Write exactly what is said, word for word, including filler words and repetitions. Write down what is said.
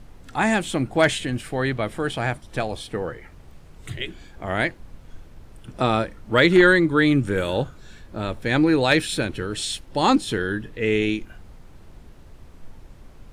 I have some questions for you, but first I have to tell a story. Okay. All right. Uh, right here in Greenville, uh, Family Life Center sponsored a